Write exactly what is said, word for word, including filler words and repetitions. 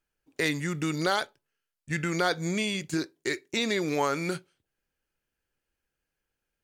and you do not you do not need to, anyone